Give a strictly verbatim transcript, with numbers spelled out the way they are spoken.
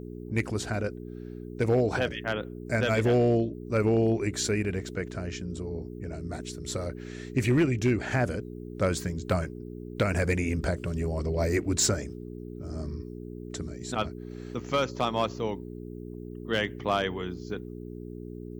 Nicholas had it. They've all had it, had it. and Never they've all it. they've all exceeded expectations or you know matched them. So if you really do have it, those things don't don't have any impact on you either way. It would seem um, to me. So no, the first time I saw Greg play was at